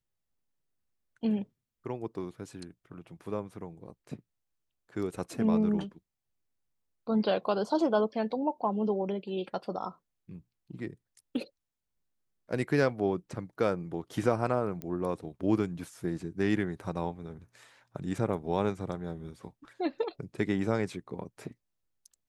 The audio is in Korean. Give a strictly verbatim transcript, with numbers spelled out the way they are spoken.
응, 그런 것도 사실 별로 좀 부담스러운 것 같아. 그거 음, 자체만으로도. 뭔지 알 거든. 사실 나도 그냥 똥 먹고 아무도 모르기가 더 나아. 음, 이게 아니 그냥 뭐 잠깐 뭐 기사 하나는 몰라도 모든 뉴스에 이제 내 이름이 다 나오면 아니 이 사람 뭐 하는 사람이 하면서 되게 이상해질 것 같아.